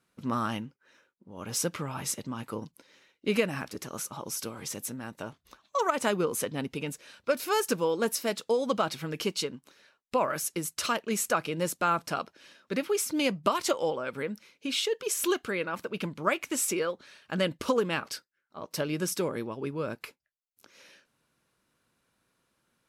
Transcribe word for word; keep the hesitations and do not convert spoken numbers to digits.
Mine. What a surprise, said Michael. You're going to have to tell us the whole story, said Samantha. All right, I will, said Nanny Piggins. But first of all, let's fetch all the butter from the kitchen. Boris is tightly stuck in this bathtub, but if we smear butter all over him, he should be slippery enough that we can break the seal and then pull him out. I'll tell you the story while we work.